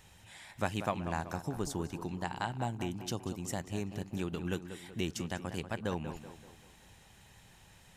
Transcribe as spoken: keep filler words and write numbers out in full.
Và hy vọng là ca khúc vừa rồi thì cũng đã mang đến cho quý thính giả thêm thật nhiều động lực để chúng ta có thể bắt đầu một